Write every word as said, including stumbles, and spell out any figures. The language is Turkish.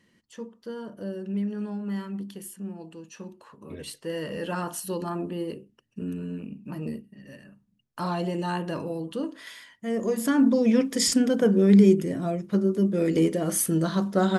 Çok da e, memnun olmayan bir kesim oldu. Çok e, Evet. işte rahatsız olan bir hmm, hani e, aileler de oldu. E, o yüzden bu yurt dışında da böyleydi, Avrupa'da da böyleydi aslında. Hatta